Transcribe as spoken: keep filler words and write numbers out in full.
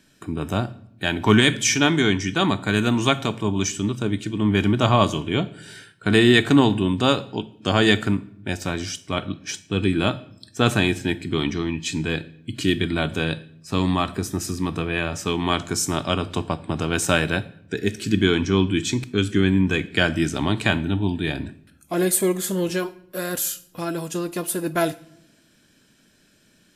takımda da. Yani golü hep düşünen bir oyuncuydu ama kaleden uzak topla buluştuğunda tabii ki bunun verimi daha az oluyor. Kaleye yakın olduğunda o daha yakın mesajlı şutlar, şutlarıyla zaten yetenekli bir oyuncu. Oyun içinde ikiye birlerde, savunma arkasına sızmada veya savunma arkasına ara top atmada vesaire de etkili bir oyuncu olduğu için özgüvenin de geldiği zaman kendini buldu yani. Alex Ferguson hocam eğer hala hocalık yapsaydı belki